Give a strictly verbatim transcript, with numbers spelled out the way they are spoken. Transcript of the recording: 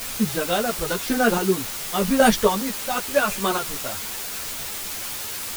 जगाला प्रदक्षिणा घालून अभिलाष टॉमी सातव्या आसमानात होता.